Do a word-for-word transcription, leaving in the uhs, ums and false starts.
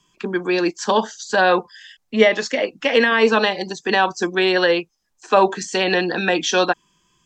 it can be really tough. So yeah, just get, getting eyes on it and just being able to really focus in and, and make sure that